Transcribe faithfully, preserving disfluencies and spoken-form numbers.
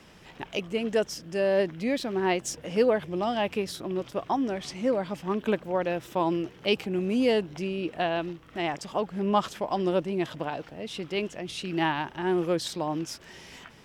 Nou, ik denk dat de duurzaamheid heel erg belangrijk is, omdat we anders heel erg afhankelijk worden van economieën die um, nou ja, toch ook hun macht voor andere dingen gebruiken. Als je denkt aan China, aan Rusland.